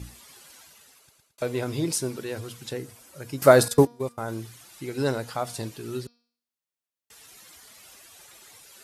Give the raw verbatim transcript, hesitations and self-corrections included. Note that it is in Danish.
Og vi ham hele tiden på det her hospital. Og der gik faktisk to uger fra han fik at vide, at han havde kræft, til han døde.